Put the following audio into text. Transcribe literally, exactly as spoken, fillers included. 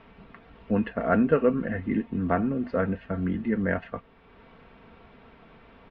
Unter anderem erhielten Mann und seine Familie mehrfach